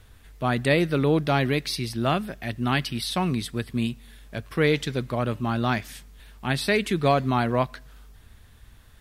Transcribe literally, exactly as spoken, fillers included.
By day the Lord directs his love, at night his song is with me, a prayer to the God of my life. I say to God, my rock,